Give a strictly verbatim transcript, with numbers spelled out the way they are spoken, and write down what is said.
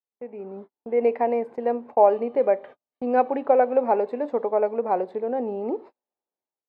দিইনি। দেন এখানে এসেছিলাম ফল নিতে, বাট সিঙ্গাপুরি কলাগুলো ভালো ছিল, ছোটো কলাগুলো ভালো ছিল না, নিইনি।